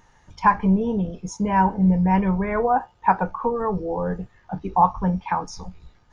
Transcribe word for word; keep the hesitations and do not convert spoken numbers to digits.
Takanini is now in the Manurewa Papakura ward of the Auckland Council.